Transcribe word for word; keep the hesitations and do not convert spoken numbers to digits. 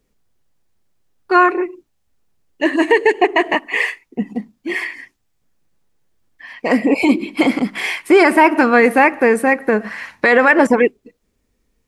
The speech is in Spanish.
Corre. Sí, exacto, pues, exacto, exacto. Pero bueno, sobre...